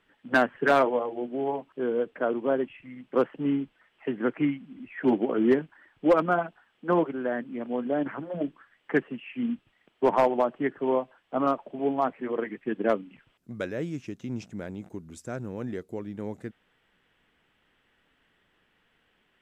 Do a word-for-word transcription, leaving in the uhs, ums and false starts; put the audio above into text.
ناسراوە و بۆ کاروبارێکی ڕسمی حیزبەکەی شوو بۆ ئەوێ و ئەمە نەوەک لەلایەن ئێمە لەلایەن هەموو کەسێکی بۆ هاوڵاتیەکەوە ئەمە قبوڵ ناکرێت و ڕێگە پێدراو نییە. بەلای یەکێتی نیشتیمانی کوردستانەوە لێکۆڵینەوە کرد